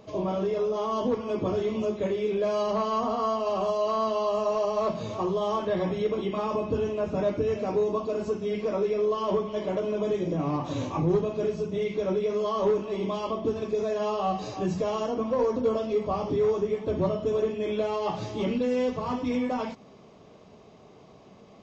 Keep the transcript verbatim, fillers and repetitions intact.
റളിയല്ലാഹു അൻഹു പറയുന്നു, കഴിയില്ല. അല്ലാഹുവിന്റെ ഹബീബ് ഇമാമത്തുന്ന സ്ഥലത്തേക്ക് അബൂബക്കർ സിദ്ദീഖ് റളിയല്ലാഹു അൻഹു കടന്നു വരിക. അബൂബക്കർ സിദ്ദീഖ് റളിയല്ലാഹു അൻഹു ഇമാമത്ത് നിൽക്കുകയാ. നിസ്കാരം അങ്ങോട്ട് തുടങ്ങി, ഫാത്തിഹ ഓതിയിട്ട് പുറത്തു വരുന്നില്ല. എന്റെ ഫാത്തിഹയുടെ